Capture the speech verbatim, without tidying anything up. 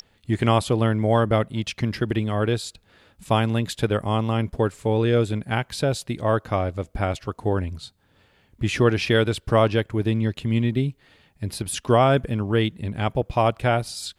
You can also learn more about each contributing artist, find links to their online portfolios, and access the archive of past recordings. Be sure to share this project within your community and subscribe and rate in Apple Podcasts,